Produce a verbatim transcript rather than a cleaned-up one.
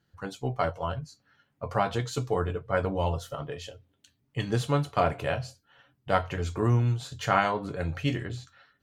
Principal Pipelines, a project supported by the Wallace Foundation. In this month's podcast, Doctors Grooms, Childs, and Peters